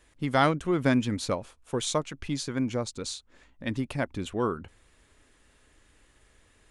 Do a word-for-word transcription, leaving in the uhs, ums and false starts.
He vowed to avenge himself for such a piece of injustice, and he kept his word.